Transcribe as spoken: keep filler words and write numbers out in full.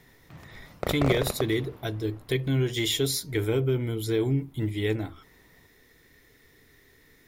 Klinger studied at the Technologisches Gewerbemuseum in Vienna.